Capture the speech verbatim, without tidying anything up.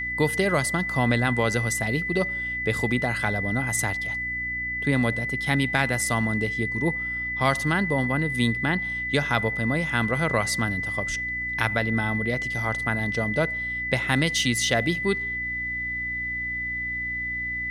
گفته راسمن کاملا واضح و صریح بود و به خوبی در خلبانا اثر کرد. توی مدت کمی بعد از ساماندهی گروه، هارتمن به عنوان وینگمن یا هواپیمای همراه راسمن انتخاب شد. اولین مأموریتی که هارتمن انجام داد به همه چیز شبیه بود